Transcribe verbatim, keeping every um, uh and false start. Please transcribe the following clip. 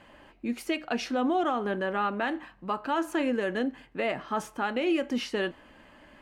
Yüksek aşılama oranlarına rağmen vaka sayılarının ve hastaneye yatışların